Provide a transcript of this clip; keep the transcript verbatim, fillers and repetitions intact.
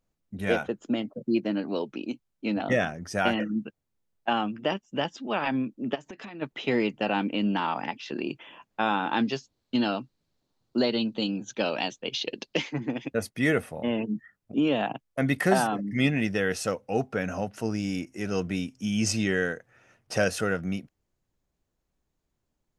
Yeah. If it's meant to be, then it will be, you know? Yeah, exactly. And um, that's, that's what I'm, that's the kind of period that I'm in now, actually. Uh, I'm just, you know, letting things go as they should. That's beautiful. And, yeah. And because um, the community there is so open, hopefully it'll be easier to sort of meet